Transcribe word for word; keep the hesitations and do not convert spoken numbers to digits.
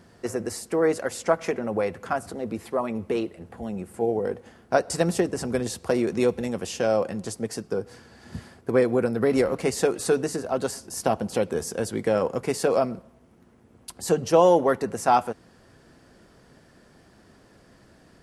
is that the stories are structured in a way to constantly be throwing bait and pulling you forward. Uh, to demonstrate this, I'm going to just play you the opening of a show and just mix it the, the way it would on the radio. Okay, so so this is, I'll just stop and start this as we go. Okay, so um, so Joel worked at this office.